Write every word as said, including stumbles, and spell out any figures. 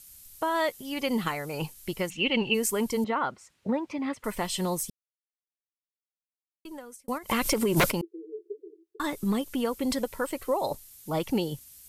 But you didn't hire me because you didn't use LinkedIn Jobs. LinkedIn has professionals those who aren't actively looking but might be open to the perfect role, like me.